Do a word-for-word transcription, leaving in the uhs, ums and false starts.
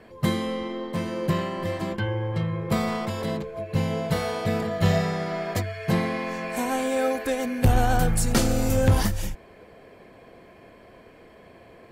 I open up to you.